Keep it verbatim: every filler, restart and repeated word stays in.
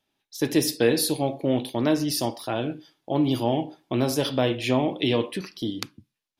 Cette espèce se rencontre en Asie centrale, en Iran, en Azerbaïdjan et en Turquie.